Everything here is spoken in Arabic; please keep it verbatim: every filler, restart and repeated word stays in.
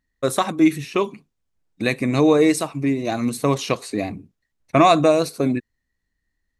صاحبي في الشغل، لكن هو ايه، صاحبي يعني على المستوى الشخصي يعني. فنقعد بقى يا اسطى